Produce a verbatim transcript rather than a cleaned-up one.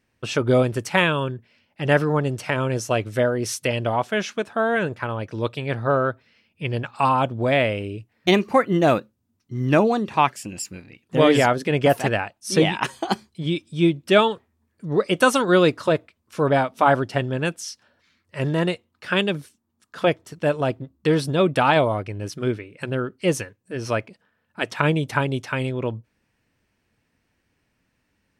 she'll go into town and everyone in town is like very standoffish with her and kind of like looking at her in an odd way. An important note, no one talks in this movie. There well, yeah, I was going to get to that. So yeah. you, you you don't, it doesn't really click for about five or ten minutes. And then it kind of clicked that like there's no dialogue in this movie. And there isn't. There's like a tiny, tiny, tiny little